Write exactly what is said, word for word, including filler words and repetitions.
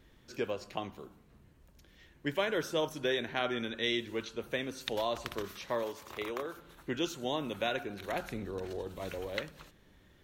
give us comfort. We find ourselves today inhabiting an age which the famous philosopher Charles Taylor, who just won the Vatican's Ratzinger Award, by the way,